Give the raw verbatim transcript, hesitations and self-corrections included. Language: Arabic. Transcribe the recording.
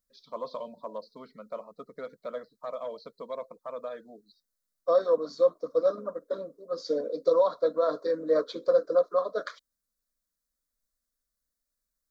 تخلصه او ما خلصتوش، ما انت لو حطيته كده في التلاجة في الحر او سبته بره في الحر ده هيبوظ. ايوه بالظبط، فده اللي انا بتكلم فيه. بس انت لوحدك بقى هتعمل ايه؟ هتشيل تلات آلاف لوحدك؟